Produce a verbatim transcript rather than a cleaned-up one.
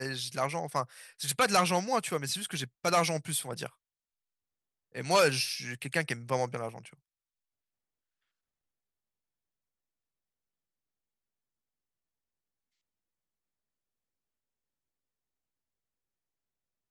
j'ai de l'argent. Enfin, j'ai pas de l'argent en moins, tu vois, mais c'est juste que j'ai pas d'argent en plus, on va dire. Et moi, je suis quelqu'un qui aime vraiment bien l'argent, tu vois.